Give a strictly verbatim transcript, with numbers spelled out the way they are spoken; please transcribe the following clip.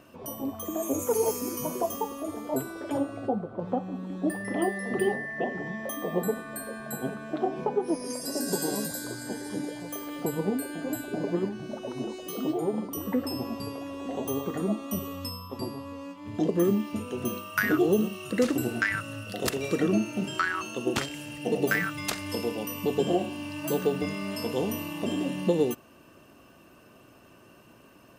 Bubble.